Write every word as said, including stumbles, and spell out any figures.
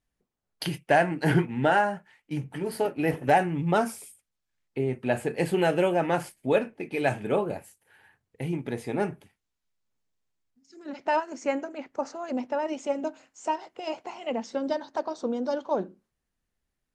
que están más, incluso les dan más eh, placer. Es una droga más fuerte que las drogas. Es impresionante. Eso me lo estaba diciendo mi esposo y me estaba diciendo, ¿sabes que esta generación ya no está consumiendo alcohol?